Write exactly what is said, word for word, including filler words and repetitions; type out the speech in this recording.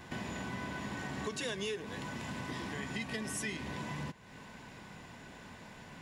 こっちが見えるね。He can see.